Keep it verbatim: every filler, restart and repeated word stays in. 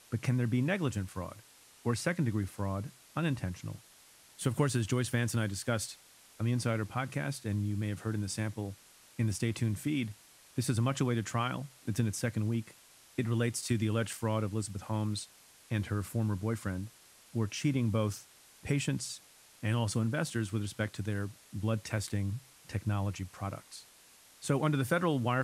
But can there be negligent fraud or second-degree fraud unintentional? So, of course, as Joyce Vance and I discussed on the Insider podcast, and you may have heard in the sample in the Stay Tuned feed, this is a much-awaited trial. It's in its second week. It relates to the alleged fraud of Elizabeth Holmes and her former boyfriend, who were cheating both patients and also investors with respect to their blood testing technology products. So under the federal wire